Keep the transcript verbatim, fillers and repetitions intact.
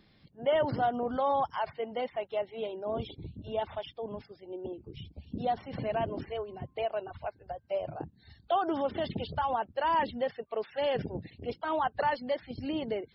Deus anulou a sentença que havia em nós e afastou nossos inimigos. E assim será no céu e na terra, na face da terra. Todos vocês que estão atrás desse processo, que estão atrás desses líderes,